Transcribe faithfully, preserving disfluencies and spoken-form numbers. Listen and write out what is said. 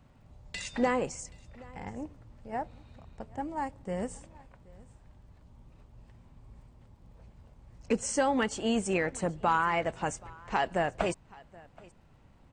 Nice. And, yep, put them like this. It's so much easier to buy the, pus, pu, the paste.